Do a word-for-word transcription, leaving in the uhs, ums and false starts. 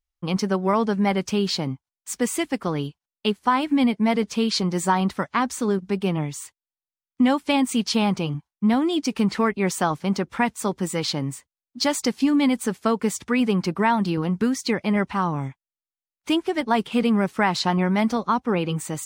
into the world of meditation, specifically, a five-minute meditation designed for absolute beginners. No fancy chanting, no need to contort yourself into pretzel positions, just a few minutes of focused breathing to ground you and boost your inner power. Think of it like hitting refresh on your mental operating system.